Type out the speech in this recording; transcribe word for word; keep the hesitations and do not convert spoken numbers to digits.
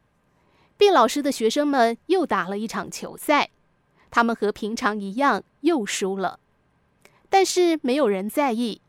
卞老师的学生们又打了一场球赛，他们和平常一样又输了，但是没有人在意，